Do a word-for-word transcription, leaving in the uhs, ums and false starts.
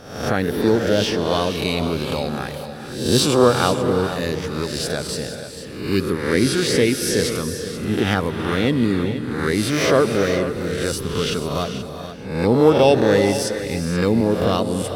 trying to field dress your wild game with a dull knife. This is where Outdoor Edge really steps in. With the Razor Safe system, you can have a brand new razor-sharp blade with just the push of a button. No more dull blades and no more problems